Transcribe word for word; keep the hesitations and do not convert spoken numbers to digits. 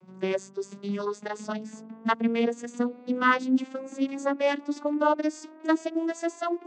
Textos e ilustrações. Na primeira seção, imagem de fanzines abertos com dobras. Na segunda seção,